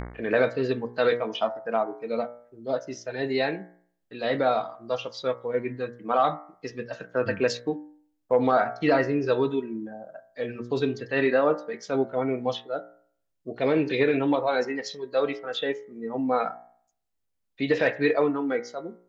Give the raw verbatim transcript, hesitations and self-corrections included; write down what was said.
كان اللعيبه بتنزل مرتبكه ومش عارفه تلعب وكده. لا دلوقتي السنه دي يعني اللعيبه عندها شخصيه قويه جدا في الملعب، كسبت اخر ثلاثه مم. كلاسيكو. فهم اكيد عايزين يزودوا ال- النفوذ المتتالي دوت فيكسبوا كمان الماتش ده. وكمان غير ان هم طبعا عايزين يحسموا الدوري، فانا شايف ان هم في دافع كبير قوي ان هم يكسبوا.